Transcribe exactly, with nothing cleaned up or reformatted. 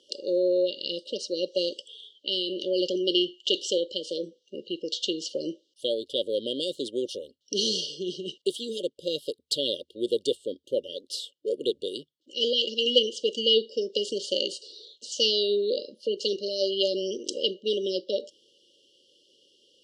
or a crossword book, um, or a little mini jigsaw puzzle for people to choose from. Very clever, and my mouth is watering. If you had a perfect tie-up with a different product, what would it be? I like having links with local businesses. So, for example, I um, in one of my books,